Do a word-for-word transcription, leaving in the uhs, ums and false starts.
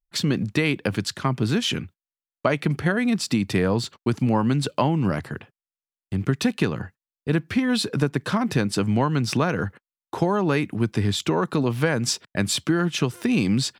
approximate date of its composition by comparing its details with Mormon's own record. In particular, it appears that the contents of Mormon's letter correlate with the historical events and spiritual themes